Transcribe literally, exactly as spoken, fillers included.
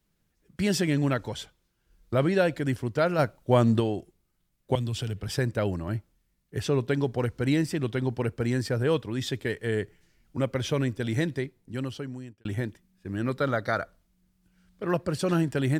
piensen en una cosa. La vida hay que disfrutarla cuando, cuando se le presenta a uno. ¿eh? Eso lo tengo por experiencia y lo tengo por experiencias de otros. Dice que eh, una persona inteligente, yo no soy muy inteligente, se me nota en la cara, pero las personas inteligentes